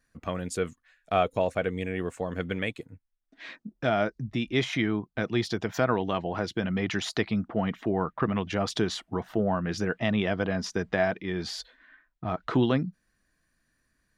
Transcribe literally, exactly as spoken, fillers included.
opponents of uh, qualified immunity reform have been making. Uh, the issue, at least at the federal level, has been a major sticking point for criminal justice reform. Is there any evidence that that is uh, cooling?